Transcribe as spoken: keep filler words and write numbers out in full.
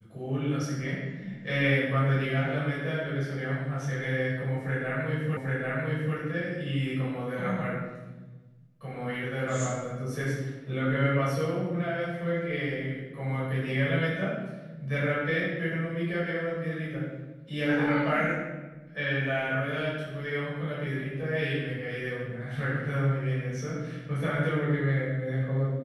cool, no sé qué. Eh, cuando llegas a la meta, lo que solíamos hacer es como frenar muy fuerte y como derrapar, Ajá. como ir derrapando. Entonces, lo que me pasó una vez fue que como que llegué a la meta, derrapé, pero no vi que había una piedrita. Y al derrapar, Ah, eh, la rueda chocó, digamos, con la piedrita y me caí de una. Recuerdo muy bien eso, justamente porque me, me dejó